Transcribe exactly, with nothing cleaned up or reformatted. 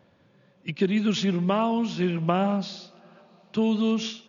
E queridos irmãos e irmãs, todos